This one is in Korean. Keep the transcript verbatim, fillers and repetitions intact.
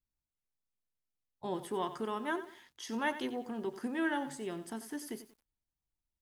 어, 좋아. 그러면 주말 끼고 그럼 너 금요일 날 혹시 연차 쓸 수 있어?